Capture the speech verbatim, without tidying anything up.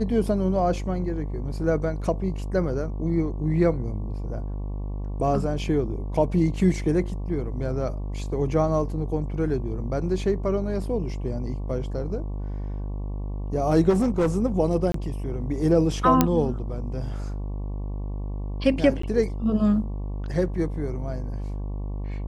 ediyorsan onu aşman gerekiyor. Mesela ben kapıyı kilitlemeden uyu uyuyamıyorum mesela. Bazen şey oluyor. Kapıyı iki üç kere kilitliyorum ya da işte ocağın altını kontrol ediyorum. Bende şey paranoyası oluştu yani ilk başlarda. Ya aygazın gazını vanadan kesiyorum. Bir el alışkanlığı Aa, oldu bende. hep Yani direkt yapıyorsun bunu. hep yapıyorum aynen.